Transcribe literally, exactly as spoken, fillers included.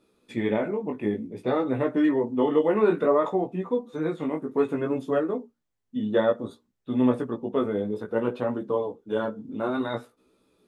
considerarlo, porque está, ajá, te digo, lo, lo bueno del trabajo fijo, pues es eso, ¿no? Que puedes tener un sueldo y ya, pues, tú nomás te preocupas de, de sacar la chamba y todo, ya, nada más.